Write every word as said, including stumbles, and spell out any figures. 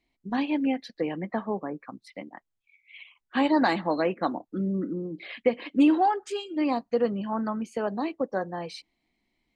マイアミはちょっとやめた方がいいかもしれない。入らない方がいいかも。うんうん。で、日本人のやってる日本のお店はないことはないし